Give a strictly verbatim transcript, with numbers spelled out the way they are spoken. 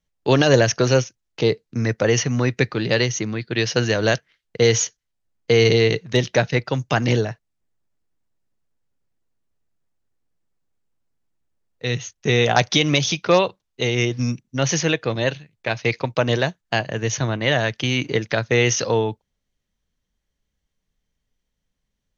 Una de las cosas que me parece muy peculiares y muy curiosas de hablar es eh, del café con panela. Este, aquí en México eh, n- no se suele comer café con panela ah, de esa manera. Aquí el café es o